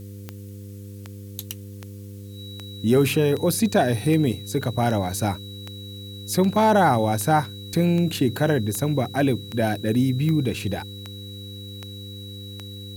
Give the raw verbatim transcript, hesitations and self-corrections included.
Yaushe Osita Ehime suka fara wasa? Sun fara wasa tun shekarar Disamba alif da ɗari biyu da shida.